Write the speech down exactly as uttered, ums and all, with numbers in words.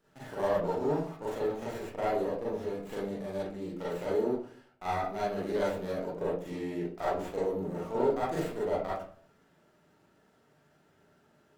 Chvála Bohu, posledne sa správy o tom, že ceny energií klesajú a najmä výrazne oproti augustovému vrcholu. Aké sú teda